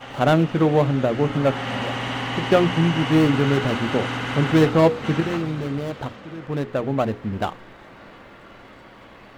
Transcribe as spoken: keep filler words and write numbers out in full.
자랑스러워한다고 생각합니다. 특정 중기부의 이름을 가지고 전투에서 그들의 용맹에 박수를 보냈다고 말했습니다.